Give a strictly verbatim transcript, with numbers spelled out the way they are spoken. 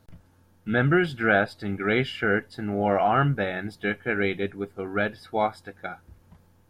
Members dressed in gray shirts and wore armbands decorated with a red swastika.